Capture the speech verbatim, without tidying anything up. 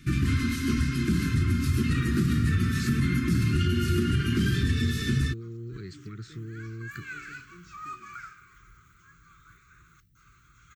Esfuerzo.